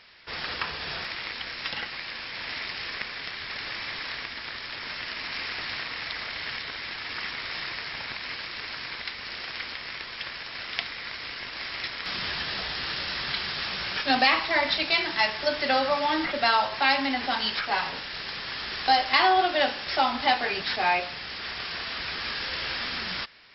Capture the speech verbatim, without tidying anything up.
Now back to our chicken, I've flipped it over once, about five minutes on each side. But add a little bit of salt and pepper each side.